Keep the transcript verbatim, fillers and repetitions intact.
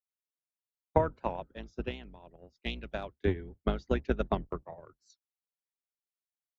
Hardtop and sedan models gained about due mostly to the bumper guards.